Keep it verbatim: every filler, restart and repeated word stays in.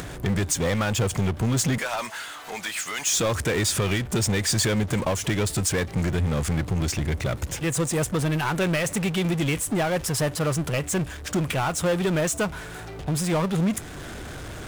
wenn wir zwei Mannschaften in der Bundesliga haben. Und ich wünsche es auch der S V Ried, dass nächstes Jahr mit dem Aufstieg aus der zweiten wieder hinauf in die Bundesliga klappt. Jetzt hat es erstmals einen anderen Meister gegeben wie die letzten Jahre, seit zweitausenddreizehn Sturm Graz, heuer wieder Meister. Haben Sie sich auch ein bisschen mit?